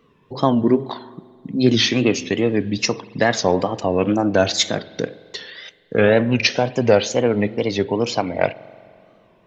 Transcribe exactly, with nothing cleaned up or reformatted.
Okan Buruk gelişimi gösteriyor ve birçok ders aldı, hatalarından ders çıkarttı. Ve bu çıkarttığı derslere örnek verecek olursam eğer,